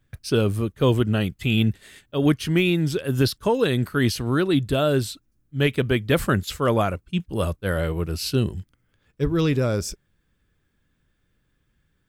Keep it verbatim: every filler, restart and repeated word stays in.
of COVID nineteen, which means this COLA increase really does make a big difference for a lot of people out there, I would assume. It really does.